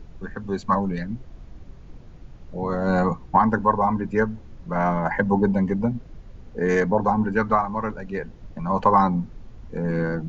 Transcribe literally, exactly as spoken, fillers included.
بيحبوا يسمعوا له يعني. و... وعندك برضه عمرو دياب، بحبه جدا جدا. إيه برضه عمرو دياب ده على مر الأجيال، يعني هو طبعا إيه